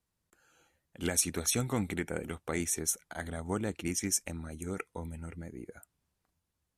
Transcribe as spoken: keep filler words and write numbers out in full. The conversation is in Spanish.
La situación concreta de los países agravó la crisis en mayor o menor medida.